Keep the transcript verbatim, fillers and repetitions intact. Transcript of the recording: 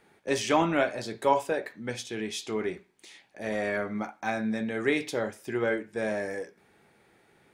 Its genre is a gothic mystery story, um, and the narrator throughout the